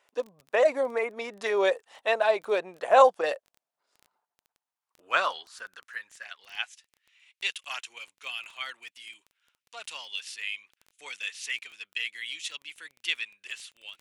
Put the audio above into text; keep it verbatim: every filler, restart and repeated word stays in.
The beggar made me do it, and I couldn't help it." "Well," said the prince at last, "it ought to have gone hard with you, but all the same, for the sake of the beggar you shall be forgiven this once."